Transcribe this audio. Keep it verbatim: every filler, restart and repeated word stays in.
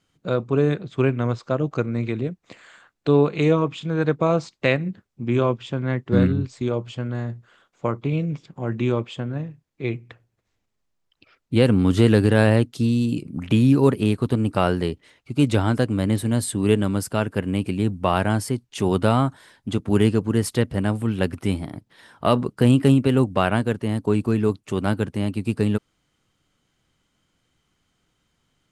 अ, पूरे सूर्य नमस्कारों करने के लिए। तो ए ऑप्शन है तेरे पास टेन, बी ऑप्शन है ट्वेल्व, हम्म सी ऑप्शन है फोर्टीन और डी ऑप्शन है एट। यार मुझे लग रहा है कि डी और ए को तो निकाल दे, क्योंकि जहाँ तक मैंने सुना सूर्य नमस्कार करने के लिए बारह से चौदह जो पूरे के पूरे स्टेप है ना वो लगते हैं। अब कहीं कहीं पे लोग बारह करते हैं, कोई कोई लोग चौदह करते हैं, क्योंकि कई लोग